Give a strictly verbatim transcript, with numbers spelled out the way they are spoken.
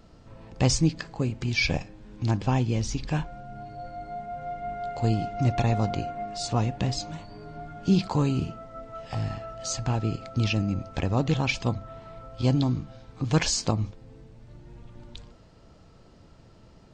Pesnik koji piše na dva jezika, koji ne prevodi svoje pesme i koji e, se bavi književnim prevodilaštvom, jednom vrstom